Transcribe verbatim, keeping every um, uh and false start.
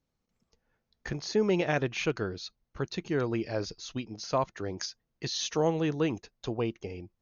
Consuming added sugars, particularly as sweetened soft drinks, is strongly linked to weight gain.